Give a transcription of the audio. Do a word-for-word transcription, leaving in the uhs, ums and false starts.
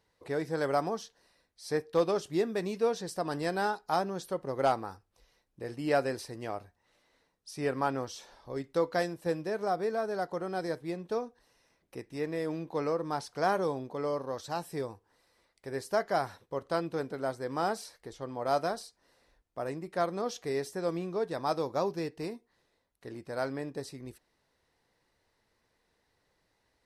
que hoy celebramos, sed todos bienvenidos esta mañana a nuestro programa del Día del Señor. Sí, hermanos, hoy toca encender la vela de la corona de Adviento, que tiene un color más claro, un color rosáceo, que destaca, por tanto, entre las demás, que son moradas, para indicarnos que este domingo, llamado Gaudete, que literalmente significa